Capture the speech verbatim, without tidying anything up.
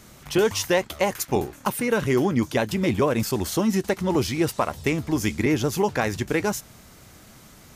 ChurchTech Expo. A feira reúne o que há de melhor em soluções e tecnologias para templos e igrejas locais de pregação.